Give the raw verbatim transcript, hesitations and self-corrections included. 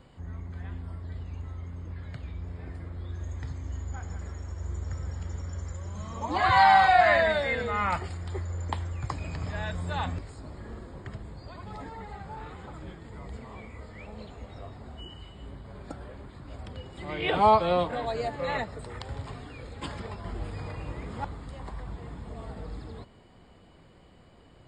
Ja. Bra Jeppe!